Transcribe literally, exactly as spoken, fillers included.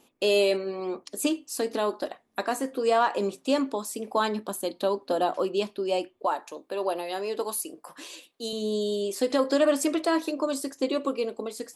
Eh, sí, soy traductora. Acá se estudiaba en mis tiempos cinco años para ser traductora, hoy día estudié cuatro, pero bueno, a mí me tocó cinco. Y soy traductora, pero siempre trabajé en comercio exterior porque en el comercio